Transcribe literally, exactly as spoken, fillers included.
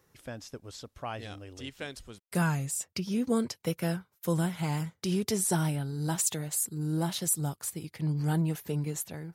defense that was surprisingly yeah, defense was. Guys, do you want thicker, fuller hair? Do you desire lustrous, luscious locks that you can run your fingers through?